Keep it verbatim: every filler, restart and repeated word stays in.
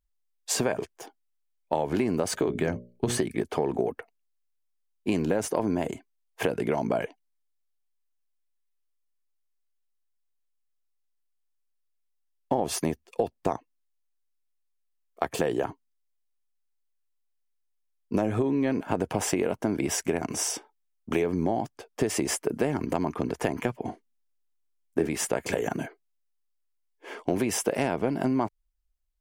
Svält av Linda Skugge och Sigrid Tollgård. Inläst av mig, Fredrik Granberg. Avsnitt åtta. Akleja. När hungern hade passerat en viss gräns blev mat till sist det enda man kunde tänka på. Det visste Akleja nu. Hon visste även en